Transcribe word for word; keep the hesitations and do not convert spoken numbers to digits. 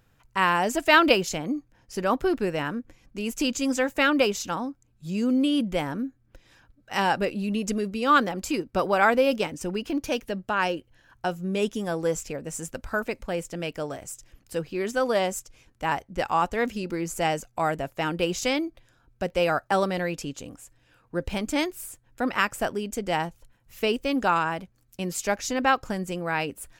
as a foundation. So don't poo-poo them. These teachings are foundational. You need them, uh, but you need to move beyond them too. But what are they again? So we can take the bite of making a list here. This is the perfect place to make a list. So here's the list that the author of Hebrews says are the foundation, but they are elementary teachings. Repentance from acts that lead to death, faith in God, instruction about cleansing rites,